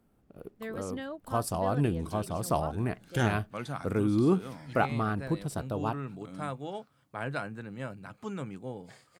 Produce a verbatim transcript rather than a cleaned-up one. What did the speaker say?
คศหนึ่งคศสองเนี่ยนะหรือประมาณพุทธศตวรรษ